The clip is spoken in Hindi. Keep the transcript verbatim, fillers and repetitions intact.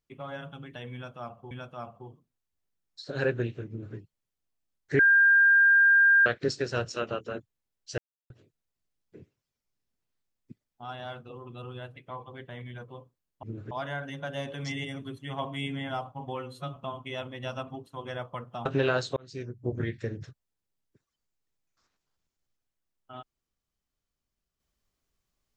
पाओ यार, कभी टाइम मिला तो आपको मिला तो आपको अरे बिल्कुल बिल्कुल, प्रैक्टिस के साथ साथ आता है। हाँ यार जरूर जरूर यार, सिखाओ कभी टाइम मिला तो। और यार देखा जाए तो मेरी एक दूसरी हॉबी में आपको बोल सकता हूँ कि यार मैं ज्यादा बुक्स वगैरह पढ़ता हूँ। आपने लास्ट कौन सी बुक रीड करी थी? हाँ,